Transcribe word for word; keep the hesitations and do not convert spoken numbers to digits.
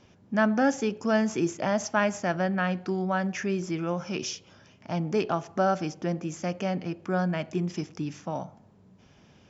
Number sequence is S five seven nine two one three zero H and date of birth is twenty second April nineteen fifty four.